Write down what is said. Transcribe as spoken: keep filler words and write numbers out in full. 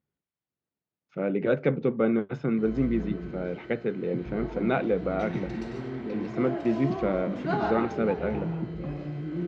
فالإيجارات كانت بتبقى إن مثلا البنزين بيزيد، فالحاجات اللي يعني فاهم، فالنقل بقى أغلى، السماد بيزيد ففكرة الزراعة نفسها بقت أغلى.